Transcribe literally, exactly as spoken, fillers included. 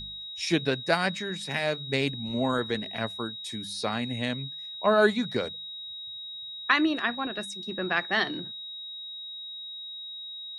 Should the Dodgers have made more of an effort to sign him, or are you good? I mean, I wanted us to keep him back then.